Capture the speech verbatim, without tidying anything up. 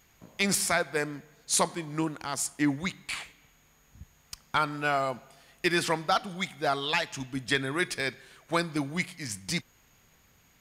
inside them something known as a wick. And uh, it is from that wick that light will be generated when the wick is deep.